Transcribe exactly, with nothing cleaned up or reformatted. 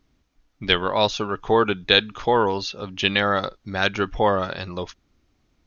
There were also recorded dead corals of genera "Madrepora" and "Lophidium".